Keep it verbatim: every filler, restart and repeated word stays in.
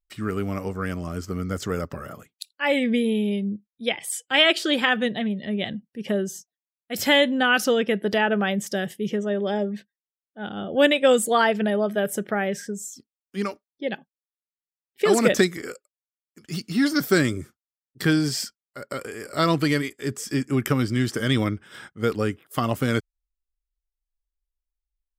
if you really want to overanalyze them, and that's right up our alley. I mean, yes. I actually haven't, I mean, again, because I tend not to look at the data mine stuff because I love uh, when it goes live, and I love that surprise because, you know, you know, feels I want to take, uh, here's the thing, because I, I don't think any, it's, it would come as news to anyone that like Final Fantasy